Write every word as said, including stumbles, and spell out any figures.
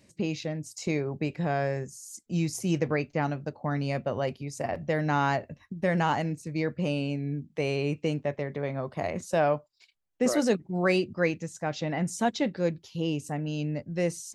patients too, because you see the breakdown of the cornea, but like you said, they're not, they're not in severe pain. They think that they're doing okay. So this Correct. was a great, great discussion and such a good case. I mean, this